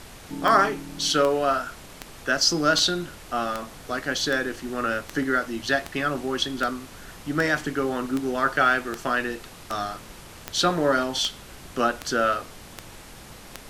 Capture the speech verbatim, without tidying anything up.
All right, so uh, that's the lesson. Uh, like I said, if you want to figure out the exact piano voicings, I'm, you may have to go on Google Archive or find it uh, somewhere else. But uh,